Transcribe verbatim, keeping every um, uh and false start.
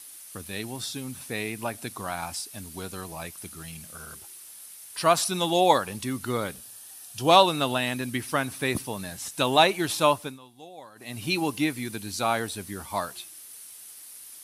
for they will soon fade like the grass and wither like the green herb. Trust in the Lord and do good. Dwell in the land and befriend faithfulness. Delight yourself in the Lord, and he will give you the desires of your heart.